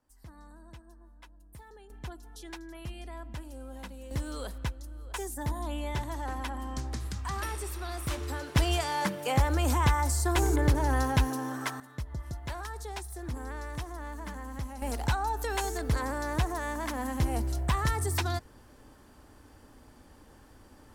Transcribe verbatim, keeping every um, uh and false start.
Uh, tell me what you need, I'll be with you. Desire. I just wanna say, pump me up, get me high, show me love. Not just tonight, all through the night. I just wanna